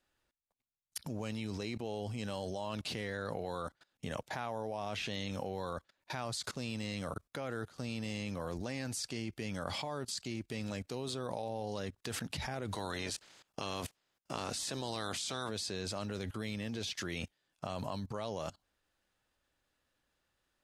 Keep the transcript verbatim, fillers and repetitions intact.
when you label, you know, lawn care or, you know, power washing or house cleaning or gutter cleaning or landscaping or hardscaping, like those are all like different categories of uh, similar services under the green industry um, umbrella.